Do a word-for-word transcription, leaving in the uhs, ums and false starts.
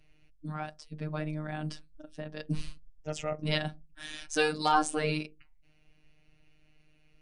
Right, so you've been waiting around a fair bit. That's right. Yeah. So lastly,